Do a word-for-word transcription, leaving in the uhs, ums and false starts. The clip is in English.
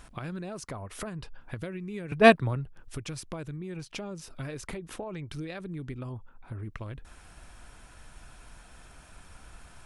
I am an Elscout friend. I very near the dead one, for just by the merest chance I escaped falling to the avenue below, I replied.